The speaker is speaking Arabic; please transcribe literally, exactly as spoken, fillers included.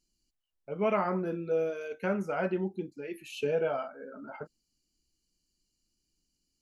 عبارة عن الكنز عادي، ممكن تلاقيه في الشارع يعني.